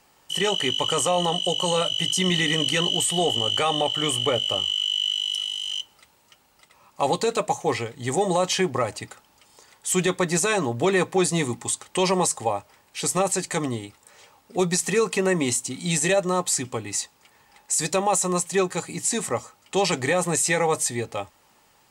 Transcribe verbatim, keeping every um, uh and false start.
Стрелкой показал нам около пяти миллирентген условно, гамма плюс бета. А вот это, похоже, его младший братик. Судя по дизайну, более поздний выпуск, тоже Москва, шестнадцать камней. Обе стрелки на месте и изрядно обсыпались. Светомасса на стрелках и цифрах тоже грязно-серого цвета.